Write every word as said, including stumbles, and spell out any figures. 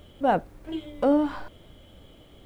แบบเออ